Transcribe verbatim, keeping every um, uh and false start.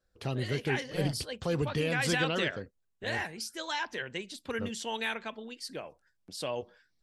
Tommy Victor, guys, and he like played with Danzig and everything. Yeah, yeah, he's still out there. They just put a yep. new song out a couple of weeks ago. So